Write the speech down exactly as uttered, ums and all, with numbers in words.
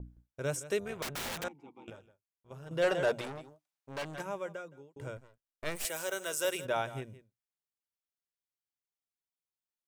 रस्ते में वॾा जबल, वहंदड़ नदियूं, नंढा वॾा ॻोठ ऐं शहर नज़र ईंदा आहिनि।